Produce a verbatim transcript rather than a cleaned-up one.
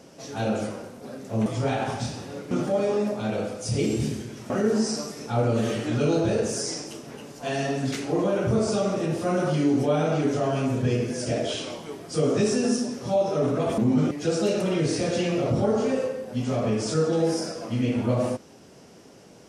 out of a draft, foil, out of tape, out of little bits, and we're going to put some in front of you while you're drawing the big sketch. So this is called a rough movement. Just like when you're sketching a portrait, you draw big circles, you make rough